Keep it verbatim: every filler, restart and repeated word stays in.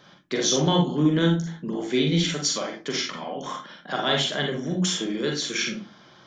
Der sommergrüne, nur wenig verzweigte Strauch erreicht eine Wuchshöhe zwischen